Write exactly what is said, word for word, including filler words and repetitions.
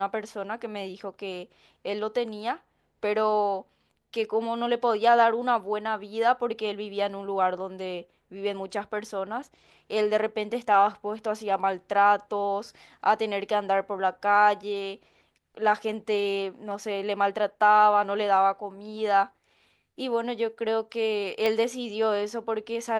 una persona que me dijo que él lo tenía, pero que como no le podía dar una buena vida porque él vivía en un lugar donde viven muchas personas, él de repente estaba expuesto así a maltratos, a tener que andar por la calle, la gente, no sé, le maltrataba, no le daba comida. Y bueno, yo creo que él decidió eso porque